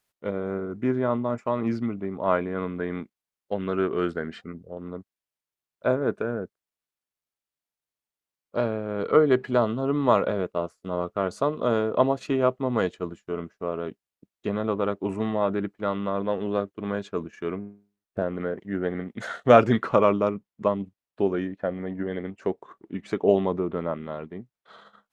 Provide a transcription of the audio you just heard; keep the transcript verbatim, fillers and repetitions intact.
Eee, bir yandan şu an İzmir'deyim, aile yanındayım. Onları özlemişim. Onla Evet, evet. Eee, öyle planlarım var, evet, aslına bakarsan. Eee, ama şey yapmamaya çalışıyorum şu ara, genel olarak uzun vadeli planlardan uzak durmaya çalışıyorum. Kendime güvenimin verdiğim kararlardan dolayı kendime güvenimin çok yüksek olmadığı dönemlerdeyim.